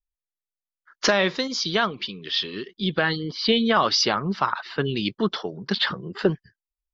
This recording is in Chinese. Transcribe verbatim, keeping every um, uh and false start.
在分析样品时，一般先要想法分离不同的成分。